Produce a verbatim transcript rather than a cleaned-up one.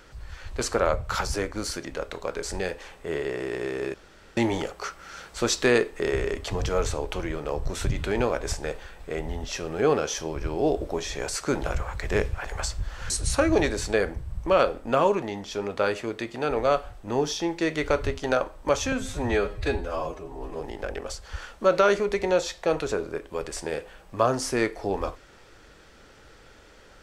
ですから風邪薬だとかですね、えー、睡眠薬、そして、えー、気持ち悪さを取るようなお薬というのがですね、えー、認知症のような症状を起こしやすくなるわけであります。最後にですね、まあ、治る認知症の代表的なのが脳神経外科的な、まあ、手術によって治るものになります。まあ、代表的な疾患としてはですね、慢性硬膜